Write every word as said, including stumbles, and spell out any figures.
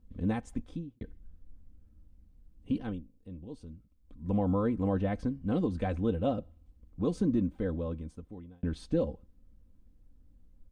And that's the key here. He, I mean, and Wilson, Lamar Murray, Lamar Jackson, none of those guys lit it up. Wilson didn't fare well against the 49ers still.